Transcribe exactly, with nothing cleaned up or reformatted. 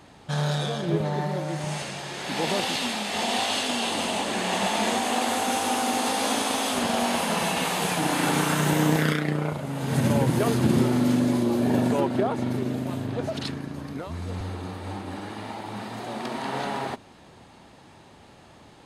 Gas? No.